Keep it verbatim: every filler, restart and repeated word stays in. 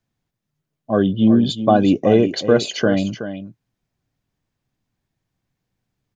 are used by the A Express train.